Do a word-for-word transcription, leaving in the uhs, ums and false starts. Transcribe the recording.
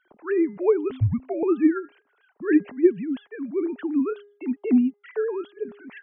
brave boyless with all his ears, great to be of use and willing to enlist in any perilous adventure.